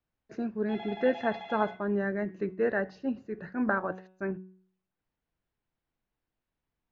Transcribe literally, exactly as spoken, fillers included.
ажлын хүрээнд мэдээлэл харилцаа холбооны агентлаг дээр ажлын хэсэг дахин байгуулагдсан.